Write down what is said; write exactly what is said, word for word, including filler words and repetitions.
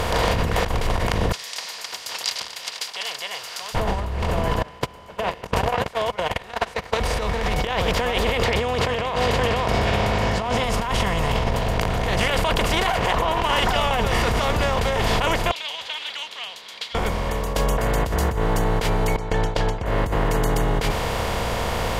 Get in, get in. Yeah, I don't want to go over that. The clip's still going to be... Yeah, he turned it, he didn't, he only turned it off. He only turned it off. As long as he didn't smash or anything. Okay. Did you guys fucking see that? Oh my god. That's the thumbnail, bitch. I was filming the whole time on the GoPro.